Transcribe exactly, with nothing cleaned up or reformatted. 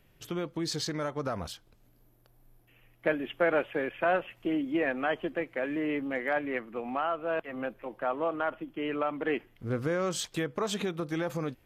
Ευχαριστούμε που είσαι σήμερα κοντά μας. Καλησπέρα σε εσάς και υγεία να έχετε, καλή μεγάλη εβδομάδα και με το καλό να έρθει και η λαμπρή. Βεβαίως, και πρόσεχε το τηλέφωνο